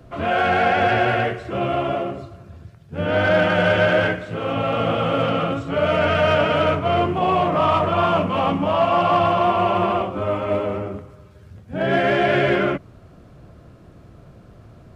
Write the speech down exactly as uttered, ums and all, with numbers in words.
Texas, Texas, evermore our alma mater. Hail